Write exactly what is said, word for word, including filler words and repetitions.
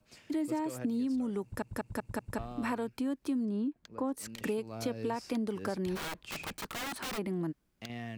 रोजास्नि मुलुग काप काप काप काप काप भारतीय टीमनि कच ग्रेग चेपला टेन्डुलकारनि खाथिखौ सावरायदोंमोन।